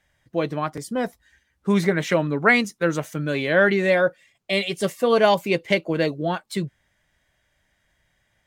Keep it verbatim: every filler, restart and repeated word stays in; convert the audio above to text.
boy DeVonta Smith, who's going to show him the reins. There's a familiarity there, and it's a Philadelphia pick where they want to